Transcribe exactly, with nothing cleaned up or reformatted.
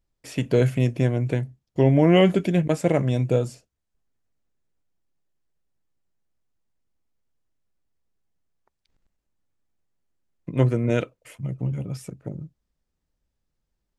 Éxito, definitivamente. Como un adulto tienes más herramientas. Obtener fama como la verdad.